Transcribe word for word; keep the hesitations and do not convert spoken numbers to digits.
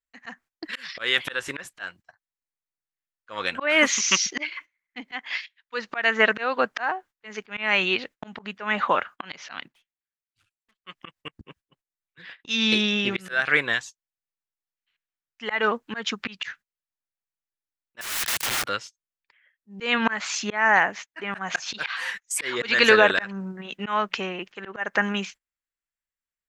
Oye, pero si no es tanta. ¿Cómo que no? Pues, pues para ser de Bogotá, pensé que me iba a ir un poquito mejor, honestamente. ¿Y, y Y viste las ruinas? claro, Machu Picchu. ¿Cuántos? Demasiadas, demasiadas. Se llena Oye, qué el lugar celular. tan, mi- no, qué, qué lugar tan mis,